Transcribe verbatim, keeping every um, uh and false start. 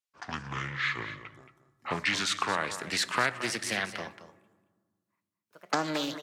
we mentioned how Jesus Christ described this example. Only